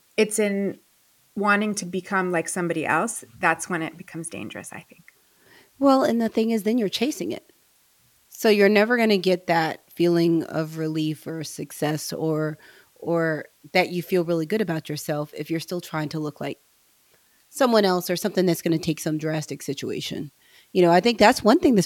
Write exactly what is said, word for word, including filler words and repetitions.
it's in wanting to become like somebody else. That's when it becomes dangerous, I think. Well, and the thing is, then you're chasing it. So you're never going to get that feeling of relief or success or or that you feel really good about yourself if you're still trying to look like someone else or something that's going to take some drastic situation. You know, I think that's one thing this